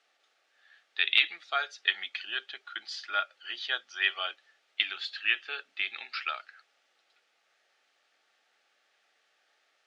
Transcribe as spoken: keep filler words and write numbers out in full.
Der ebenfalls emigrierte Künstler Richard Seewald illustrierte den Umschlag.